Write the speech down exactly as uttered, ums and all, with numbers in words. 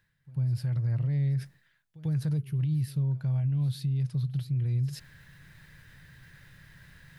pueden ser de res, pueden ser de chorizo, cabanossi, estos otros ingredientes.